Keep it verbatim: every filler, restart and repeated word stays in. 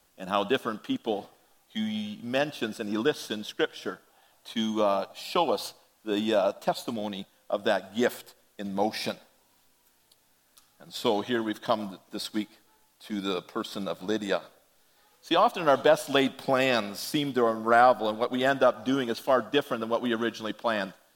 and how different people who he mentions and he lists in Scripture to uh, show us the uh, testimony of that gift in motion. And so here we've come this week to the person of Lydia. See, often our best laid plans seem to unravel, and what we end up doing is far different than what we originally planned.